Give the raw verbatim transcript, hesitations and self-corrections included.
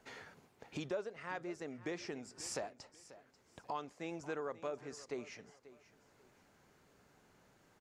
He doesn't have his ambitions set on things that are above his station.